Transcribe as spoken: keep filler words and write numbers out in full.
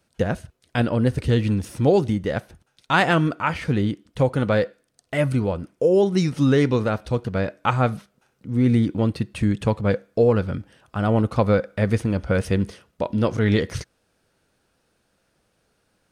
death, and ornithocasion small d death, I am actually talking about everyone. All these labels that I've talked about, I have really wanted to talk about all of them, and I want to cover every single person, but not really ex-